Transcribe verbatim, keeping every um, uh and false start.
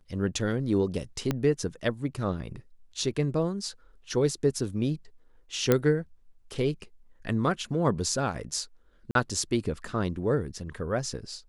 In return, you will get tidbits of every kind, chicken bones, choice bits of meat, sugar, cake, and much more besides, not to speak of kind words and caresses.